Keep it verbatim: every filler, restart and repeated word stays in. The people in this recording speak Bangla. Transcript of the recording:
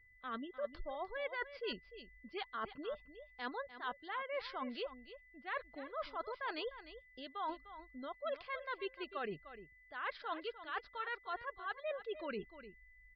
আমি তো থ হয়ে যাচ্ছি যে আপনি এমন সাপ্লায়ারের সঙ্গে যার কোনো সততা নেই এবং নকল খেলনা বিক্রি করে তার সঙ্গে কাজ করার কথা ভাবলেন কি করে?